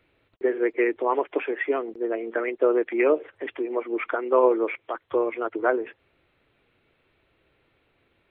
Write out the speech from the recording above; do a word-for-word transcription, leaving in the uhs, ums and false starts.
Desde que tomamos posesión del Ayuntamiento de Pioz, estuvimos buscando los pactos naturales.